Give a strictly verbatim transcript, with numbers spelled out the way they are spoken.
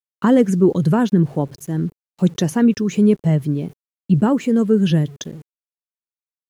Alex był odważnym chłopcem, choć czasami czuł się niepewnie i bał się nowych rzeczy.